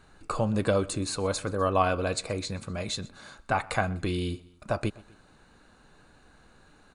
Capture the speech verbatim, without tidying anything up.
become the go-to source for the reliable education information that can be that be